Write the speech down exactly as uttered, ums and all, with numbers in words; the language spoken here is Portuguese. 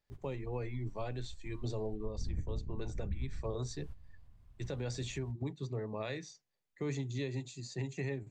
acompanhou aí vários filmes ao longo da nossa infância, pelo menos da minha infância, e também assistiu muitos normais, que hoje em dia, a gente, se a gente rever